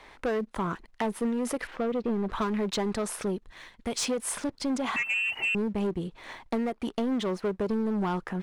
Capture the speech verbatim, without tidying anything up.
Bird thought, as the music floated in upon her gentle sleep, that she had slipped into a new baby, and that the angels were bidding them welcome.